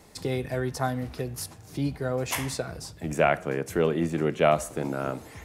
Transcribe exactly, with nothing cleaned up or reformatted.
skate every time your kid's feet grow a shoe size. Exactly. It's really easy to adjust, and um,